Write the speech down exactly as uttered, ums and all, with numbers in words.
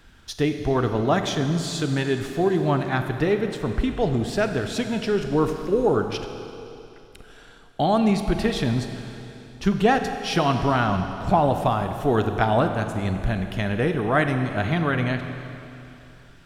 State Board of Elections submitted forty-one affidavits from people who said their signatures were forged on these petitions to get Sean Brown qualified for the ballot. That's the independent candidate, a writing, a handwriting ex-